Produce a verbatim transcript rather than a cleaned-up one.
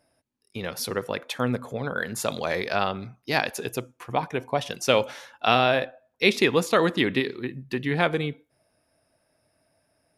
you know, sort of like turn the corner in some way? Um, yeah, it's it's a provocative question. So, uh, H T, let's start with you. Did, did you have any